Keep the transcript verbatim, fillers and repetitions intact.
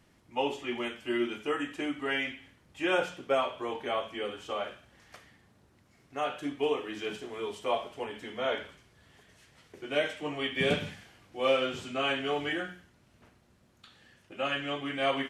mostly went through. The thirty-two grain just about broke out the other side. Not too bullet resistant when it'll stop at twenty-two mag. The next one we did was the nine millimeter. The nine millimeter, now we